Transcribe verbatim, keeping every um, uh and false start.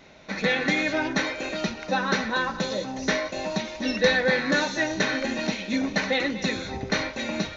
Can't even find my place. There ain't nothing you can do.